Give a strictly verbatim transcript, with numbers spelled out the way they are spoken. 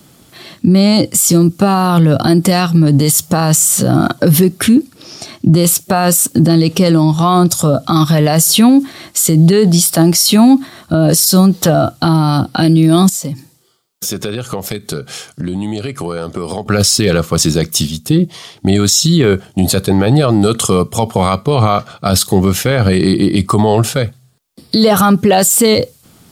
Mais si on parle en termes d'espace vécu, d'espace dans lesquels on rentre en relation, ces deux distinctions euh, sont à, à nuancer. C'est-à-dire qu'en fait, le numérique aurait un peu remplacé à la fois ces activités, mais aussi, euh, d'une certaine manière, notre propre rapport à, à ce qu'on veut faire et, et, et comment on le fait. Les remplacer